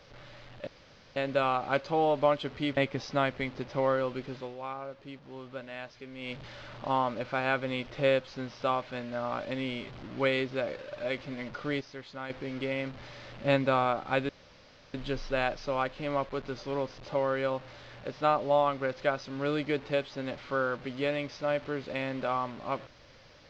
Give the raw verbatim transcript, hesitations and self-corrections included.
And uh, I told a bunch of people to make a sniping tutorial because a lot of people have been asking me um, if I have any tips and stuff and uh, any ways that I can increase their sniping game. And uh, I did just that, so I came up with this little tutorial. It's not long, but it's got some really good tips in it for beginning snipers and um, up